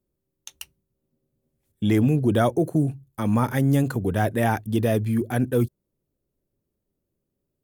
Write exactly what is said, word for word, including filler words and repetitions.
Lemu guda uku, amma an yanka guda ɗaya gida biyu an ɗauke